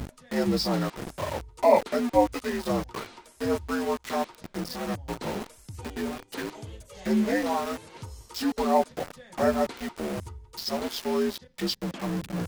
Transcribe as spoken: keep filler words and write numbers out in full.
and the sign up info. Oh, and both of these are free. They have free workshops and sign up for both if you want to. And they are super helpful. I've had people sell stories just from coming to my